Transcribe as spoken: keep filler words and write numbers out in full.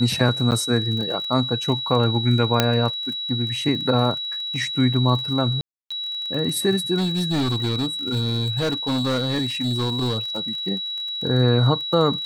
İnşaatı nasıl edeyim? Ya kanka çok kolay. Bugün de bayağı yattık gibi bir şey. Daha hiç duyduğumu hatırlamıyorum. E, ister istemez biz de yoruluyoruz. E, her konuda her işin zorluğu var tabii ki. E, hatta